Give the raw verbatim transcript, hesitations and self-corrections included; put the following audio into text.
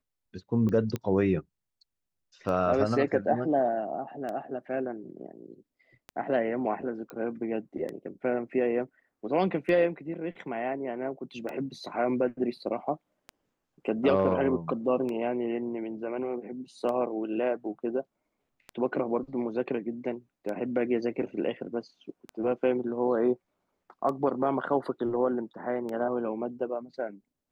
بتكون بجد قويه. ف... لا فانا بس هي كانت بكلمك. احلى احلى احلى فعلا يعني، احلى ايام واحلى ذكريات بجد يعني. كان فعلا في ايام، وطبعا كان في ايام كتير رخمه يعني. يعني انا ما كنتش بحب الصحيان بدري الصراحه، كانت دي اكتر حاجه اه بتقدرني يعني، لان من زمان وانا بحب السهر واللعب وكده. كنت بكره برضه المذاكره جدا، كنت بحب اجي اذاكر في الاخر بس، وكنت بقى فاهم اللي هو ايه، اكبر بقى مخاوفك اللي هو الامتحان. يا لهوي لو ماده بقى مثلا